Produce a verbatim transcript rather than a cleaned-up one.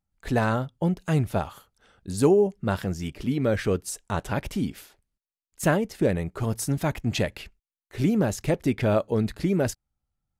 Klar und einfach. So machen Sie Klimaschutz attraktiv. Zeit für einen kurzen Faktencheck. Klimaskeptiker und Klimas